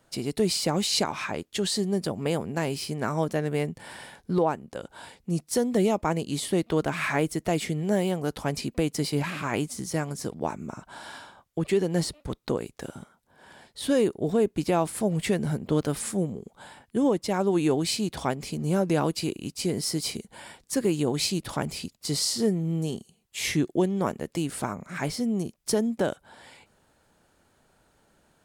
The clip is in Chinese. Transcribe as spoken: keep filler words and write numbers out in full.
姐姐对小小孩就是那种没有耐心，然后在那边乱的。你真的要把你一岁多的孩子带去那样的团体被这些孩子这样子玩吗？我觉得那是不对的。所以我会比较奉劝很多的父母，如果加入游戏团体，你要了解一件事情，这个游戏团体只是你取温暖的地方，还是你真的